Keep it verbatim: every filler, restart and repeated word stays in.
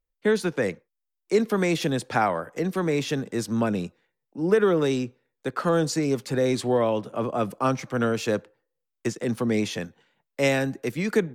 Here's the thing. Information is power. Information is money. Literally, the currency of today's world of, of entrepreneurship is information. And if you could